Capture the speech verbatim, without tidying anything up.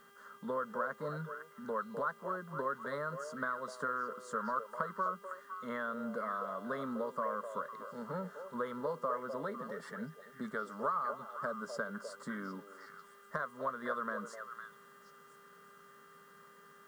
Lord Bracken, Lord Blackwood, Lord Vance, Malister, Sir Mark Piper, and uh, Lame Lothar Frey. Mm-hmm. Lame Lothar was a late addition because Rob had the sense to have one of the other men's